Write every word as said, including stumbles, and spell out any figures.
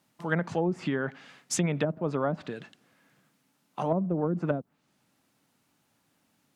We're going to close here singing Death Was Arrested. I love the words of that